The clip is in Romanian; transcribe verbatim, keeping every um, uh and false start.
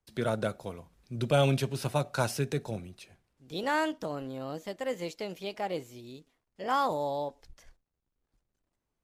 inspirat de acolo. După aia am început să fac casete comice. Dina Antonio se trezește în fiecare zi la opt.